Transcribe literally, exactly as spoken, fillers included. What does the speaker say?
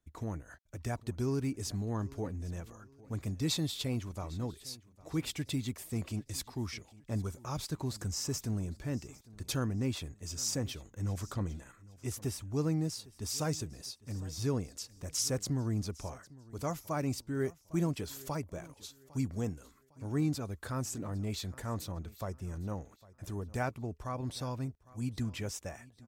Corner. Adaptability is more important than ever. When conditions change without notice, quick strategic thinking is crucial. And with obstacles consistently impending, determination is essential in overcoming them. It's this willingness, decisiveness, and resilience that sets Marines apart. With our fighting spirit, we don't just fight battles, we win them. Marines are the constant our nation counts on to fight the unknown. And through adaptable problem solving, we do just that.